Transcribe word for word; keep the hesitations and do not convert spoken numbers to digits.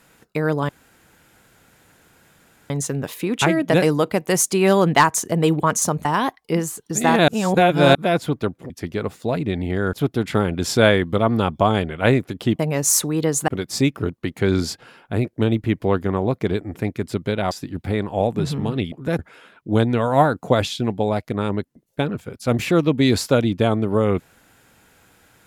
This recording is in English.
airlines in the future I, that, that they look at this deal and that's and they want some that is is that yes, you know that, uh, that's what they're to get a flight in here. That's what they're trying to say, but I'm not buying it. I think they're keeping as sweet as that, but it's secret because I think many people are going to look at it and think it's a bit out that you're paying all this mm-hmm. money that when there are questionable economic benefits. I'm sure there'll be a study down the road